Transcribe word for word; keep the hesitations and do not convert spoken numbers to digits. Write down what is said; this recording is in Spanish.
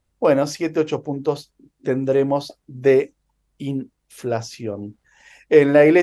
Bueno, siete, ocho puntos tendremos de inflación. En la iglesia